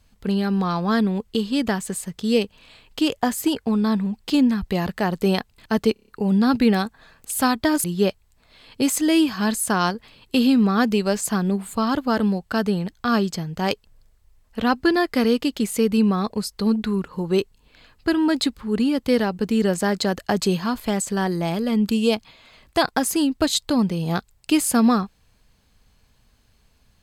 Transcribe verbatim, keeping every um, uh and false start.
ਆਪਣੀਆਂ ਮਾਵਾਂ ਨੂੰ ਇਹ ਦੱਸ ਸਕੀਏ ਕਿ ਅਸੀਂ ਉਹਨਾਂ ਨੂੰ ਕਿੰਨਾ ਪਿਆਰ ਕਰਦੇ ਹਾਂ ਅਤੇ ਉਹਨਾਂ ਬਿਨਾਂ ਸਾਡਾ ਸੀ ਹੈ। ਇਸ ਲਈ ਹਰ ਸਾਲ ਇਹ ਮਾਂ ਦਿਵਸ ਸਾਨੂੰ ਵਾਰ-ਵਾਰ ਮੌਕਾ ਦੇਣ ਆ ਹੀ ਜਾਂਦਾ ਹੈ। ਰੱਬ ਨਾ ਕਰੇ ਕਿ ਕਿਸੇ ਦੀ ਮਾਂ ਉਸ ਤੋਂ ਦੂਰ ਹੋਵੇ, ਪਰ ਮਜਬੂਰੀ ਅਤੇ ਰੱਬ ਦੀ ਰਜ਼ਾ ਜਦ ਅਜਿਹਾ ਫੈਸਲਾ ਲੈ ਲੈਂਦੀ ਹੈ ਤਾਂ ਅਸੀਂ ਪਛਤਾਉਂਦੇ ਹਾਂ ਕਿ ਸਮਾਂ